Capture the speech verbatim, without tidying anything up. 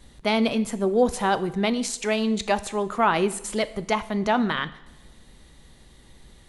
Then into the water, with many strange guttural cries, slipped the deaf and dumb man.